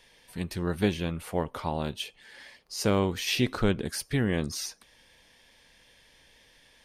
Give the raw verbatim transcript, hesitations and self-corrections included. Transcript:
into revision for college, so she could experience